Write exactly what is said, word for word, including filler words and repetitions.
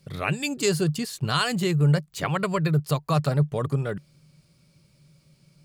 Running చేసొచ్చి స్నానం చేయకుండా చెమట పట్టిన చొక్కాతోనే పడుకున్నాడు.